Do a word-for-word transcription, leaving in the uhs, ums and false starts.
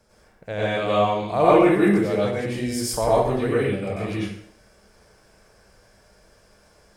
And um, I would agree with you. I think she's properly rated. I think she's